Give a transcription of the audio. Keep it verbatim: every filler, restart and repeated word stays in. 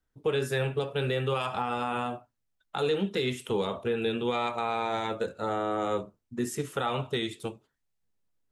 por exemplo, aprendendo a, a, a ler um texto, aprendendo a, a, a decifrar um texto.